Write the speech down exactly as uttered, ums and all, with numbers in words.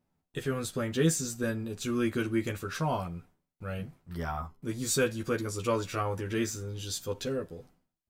if everyone's playing Jaces, then it's a really good weekend for Tron, right? Yeah. Like you said, you played against the Drowsy Tron with your Jaces and you just felt terrible.